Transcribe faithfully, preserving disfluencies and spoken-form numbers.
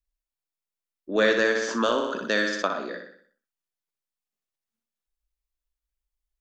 Where there's smoke, there's fire.